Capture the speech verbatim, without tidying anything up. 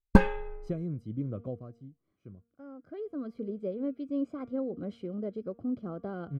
相应疾病的高发期是吗？呃，可以这么去理解，因为毕竟夏天我们使用的这个空调的